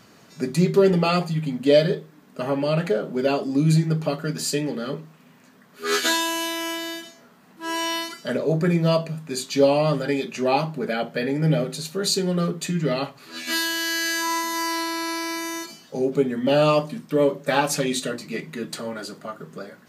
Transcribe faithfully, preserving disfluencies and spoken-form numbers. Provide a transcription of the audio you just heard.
The deeper in the mouth you can get it, the harmonica, without losing the pucker, the single note, and opening up this jaw and letting it drop without bending the note, just for a single note, two jaw. Open your mouth, your throat. That's how you start to get good tone as a pucker player.